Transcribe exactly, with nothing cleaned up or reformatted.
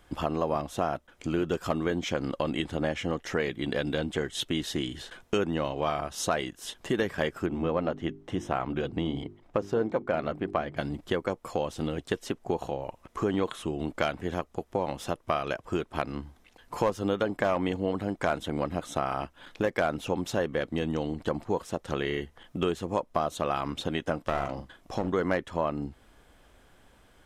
พันธุ์ระหว่างชาติหรือ The Convention on International Trade in Endangered Species เอิ้นย่อว่า ไซต์ ที่ได้ไขขึ้นเมื่อวันอาทิตย์ที่สามเดือนนี้ประเสริญกับการอภิปรายกันเกี่ยวกับข้อเสนอเจ็ดสิบกว่าข้อเพื่อยกสูงการพิทักษ์ปกป้องสัตว์ป่าและพืชพันธุ์ข้อเสนอดังกล่าวมีรวมทั้งการสงวนรักษาและการชมไส้แบบเยือนยงจำพวกสัตว์ทะเลโดยเฉพาะปลาฉลามชนิดต่างๆพร้อมด้วยไม้ทอน